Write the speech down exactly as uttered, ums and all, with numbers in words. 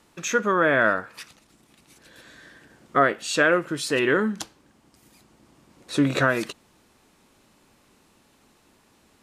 The triple rare. Alright, Shadow Crusader. Sukikai.